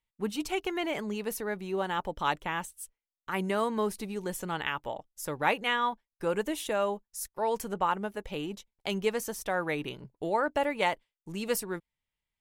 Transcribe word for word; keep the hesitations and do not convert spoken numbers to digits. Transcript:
would you take a minute and leave us a review on Apple Podcasts? I know most of you listen on Apple, so right now, go to the show, scroll to the bottom of the page, and give us a star rating. Or better yet, leave us a review.